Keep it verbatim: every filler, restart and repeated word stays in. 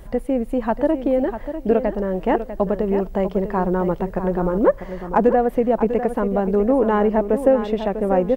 අටසිය විසිහතර කියන දුරකථන අංකයත් ඔබට විවෘතයි කියන කාරණාව මතක් කරන ගමන්ම අද දවසේදී අපිත් එක්ක සම්බන්ධ වුණු නාරි හා ප්‍රසව විශේෂඥ වෛද්‍ය